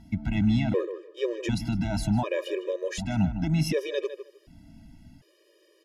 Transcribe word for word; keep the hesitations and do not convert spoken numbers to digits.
premierul este de asumat. Demisia vine după